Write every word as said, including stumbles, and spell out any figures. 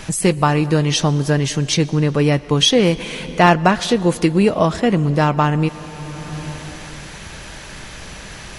سه برای دانش آموزانشون چگونه باید باشه در بخش گفتگوی آخرمون در برنامه